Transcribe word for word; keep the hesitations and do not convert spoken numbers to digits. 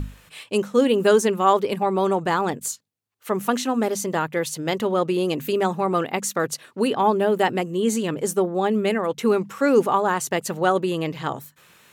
including those involved in hormonal balance. From functional medicine doctors to mental well-being and female hormone experts, we all know that magnesium is the one mineral to improve all aspects of well-being and health.